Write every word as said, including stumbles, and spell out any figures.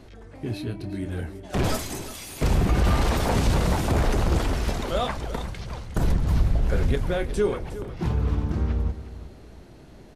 Guess you have to be there. Well, better get back to it.